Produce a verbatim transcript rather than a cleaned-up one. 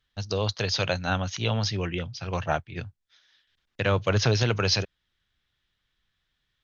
unas dos, tres horas nada más íbamos y volvíamos, algo rápido. Pero por eso a veces los profesores